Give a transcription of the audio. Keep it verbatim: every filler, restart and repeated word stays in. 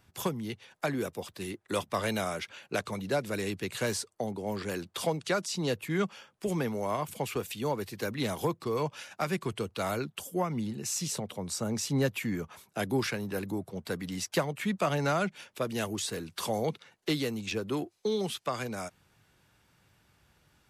premiers à lui apporter leur parrainage. La candidate Valérie Pécresse engrangeait trente-quatre signatures. Pour mémoire, François Fillon avait établi un record avec au total trois mille six cent trente-cinq signatures. À gauche, Anne Hidalgo comptabilise quarante-huit parrainages, Fabien Roussel trente et Yannick Jadot onze parrainages.